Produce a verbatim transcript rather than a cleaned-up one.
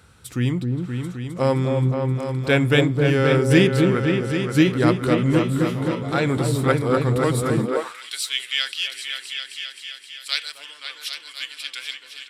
streamt. Ähm, ähm, ähm, denn wenn wenn, ihr wenn, seht, wenn, oder wenn, seht, seht, ihr habt gerade null ein und das ist vielleicht euer Kontrollstream. Deswegen reagiert, reagiert, reagiert, seid einfach nur eine Stunde, vegetiert dahin.